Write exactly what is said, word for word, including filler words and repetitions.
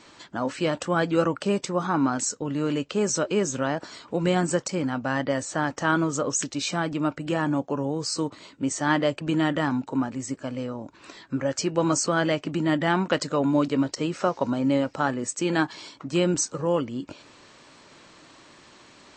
Na ufiatuaji wa roketi wa Hamas ulioelekezwa Israel umeanza tena baada ya saa tano za usitishaji mapigano kuruhusu misaada ya kibinadamu kumalizika leo. Mratibu wa masuala ya kibinadamu katika Umoja Mataifa kwa maeneo ya Palestina, James Rowley,